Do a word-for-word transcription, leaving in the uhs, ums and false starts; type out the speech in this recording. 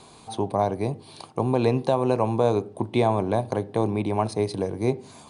சூப்பராக இருக்குது. ரொம்ப லென்த்தாகவும் இல்லை, ரொம்ப குட்டியாகவும் இல்லை, கரெக்டாக ஒரு மீடியமான சைஸில் இருக்குது.